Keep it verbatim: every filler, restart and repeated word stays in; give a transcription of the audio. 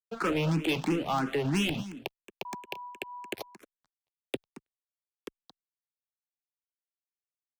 communicating artery.